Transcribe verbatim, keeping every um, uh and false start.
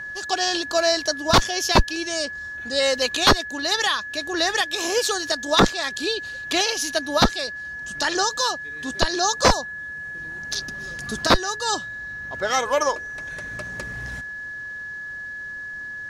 Es con el, con el tatuaje ese aquí de... ¿De, de qué? ¿De culebra? ¿Qué culebra? ¿Qué es eso de tatuaje aquí? ¿Qué es ese tatuaje? ¿Tú estás loco? ¿Tú estás loco? ¿Tú estás loco? A pegar, gordo.